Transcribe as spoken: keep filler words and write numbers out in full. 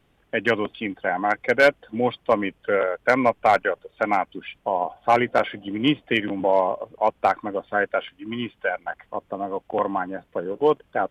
egy adott szintre emelkedett. Most, amit tegnap tárgyalt a szenátus, a szállításügyi minisztériumba adták meg, a szállításügyi miniszternek adta meg a kormány ezt a jogot, tehát